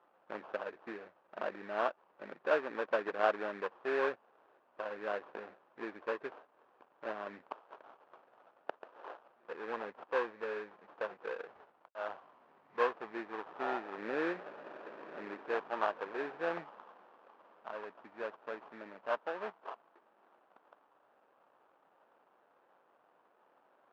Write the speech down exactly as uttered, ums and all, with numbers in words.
inside here. I do not, and it doesn't look like it had one before. Sorry guys for losing focus. Um, but we want to expose those stuff there. Uh, both of these little screws are new, and be careful not to lose them. I would suggest place them in the cup holder.